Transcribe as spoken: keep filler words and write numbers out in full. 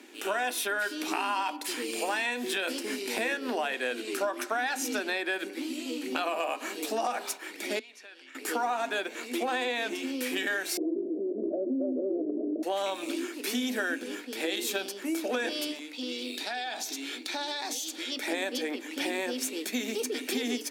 pressured, popped, plangent, pin-lighted, procrastinated, uh, plucked, painted, prodded, planned, pierced, plumbed, petered, patient, flipped, passed, passed, panting, pants, peaked, peaked.